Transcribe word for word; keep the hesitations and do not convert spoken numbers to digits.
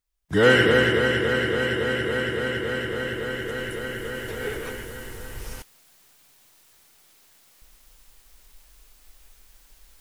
Gay, gay, gay, gay, gay, gay, gay, gay, gay, gay, gay, gay.